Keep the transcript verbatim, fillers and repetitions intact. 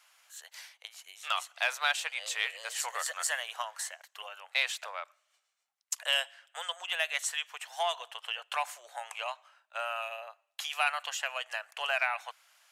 Egy, egy, Na, ez már segítség, ez sokaknak. Zenei hangszer tulajdonképpen. És tovább. Mondom, úgy a legegyszerűbb, hogy hallgatod, hogy a trafó hangja kívánatos-e vagy nem, tolerálható.